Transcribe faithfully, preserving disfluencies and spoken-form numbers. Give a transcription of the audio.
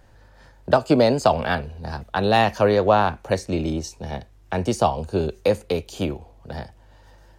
document สองอันนะครับอันแรกเขาเรียกว่า press release นะฮะอันที่สองคือ เอฟ เอ คิว นะฮะ